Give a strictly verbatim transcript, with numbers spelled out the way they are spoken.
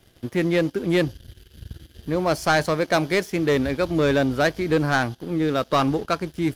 thiên nhiên tự nhiên. Nếu mà sai so với cam kết xin đền lại gấp mười lần giá trị đơn hàng cũng như là toàn bộ các cái chi